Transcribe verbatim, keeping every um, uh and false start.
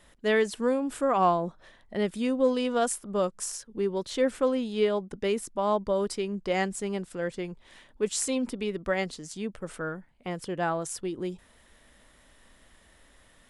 There is room for all, and if you will leave us the books, we will cheerfully yield the baseball, boating, dancing, and flirting, which seem to be the branches you prefer," answered Alice sweetly.